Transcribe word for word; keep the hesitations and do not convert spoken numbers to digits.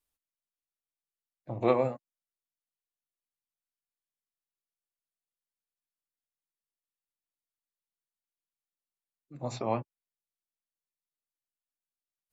En vrai, ouais. Non, c'est vrai.